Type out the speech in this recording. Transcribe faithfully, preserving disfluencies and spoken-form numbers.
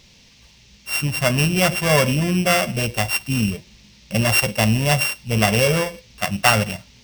Su familia fue oriunda de Castillo, en las cercanías de Laredo, Cantabria.